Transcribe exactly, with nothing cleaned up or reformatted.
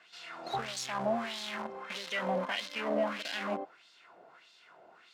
Suasamu di zaman takjil yang beraneka